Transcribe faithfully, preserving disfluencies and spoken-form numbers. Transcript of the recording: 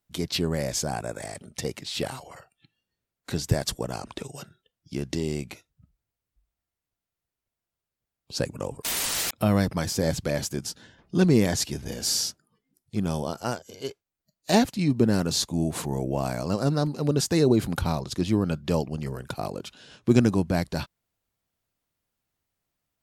get your ass out of that and take a shower. Because that's what I'm doing. You dig? Segment over. All right, my sass bastards. Let me ask you this. You know, I, I, after you've been out of school for a while, I'm, I'm, I'm going to stay away from college because you were an adult when you were in college. We're going to go back to